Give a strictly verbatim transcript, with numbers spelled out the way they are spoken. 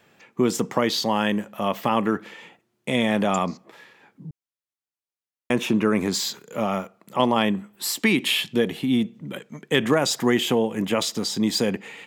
who is the Priceline uh, founder, and um, mentioned during his uh, online speech that he addressed racial injustice, and he said,